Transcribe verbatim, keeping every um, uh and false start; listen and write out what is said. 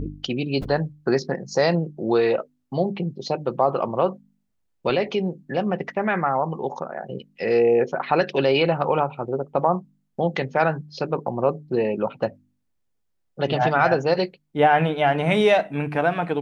كبير جدا في جسم الإنسان، وممكن تسبب بعض الأمراض. ولكن لما تجتمع مع عوامل أخرى، يعني آه، في حالات قليلة هقولها لحضرتك طبعا ممكن فعلا تسبب أمراض آه، لوحدها، لكن فيما عدا يعني ذلك. يعني يعني هي من كلامك يا